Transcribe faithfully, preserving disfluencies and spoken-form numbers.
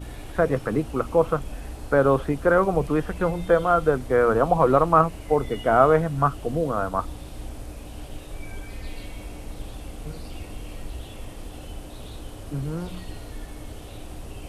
series, películas, cosas, pero sí creo, como tú dices, que es un tema del que deberíamos hablar más porque cada vez es más común además. Ujú.